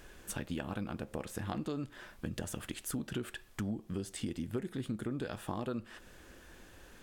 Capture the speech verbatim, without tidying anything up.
seit Jahren an der Börse handeln. Wenn das auf dich zutrifft, du wirst hier die wirklichen Gründe erfahren,